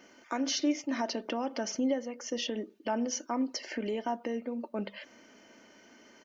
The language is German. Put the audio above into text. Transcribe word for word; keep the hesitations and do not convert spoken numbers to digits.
Anschließend hat er dort das Niedersächsische Landesamt für Lehrerbildung und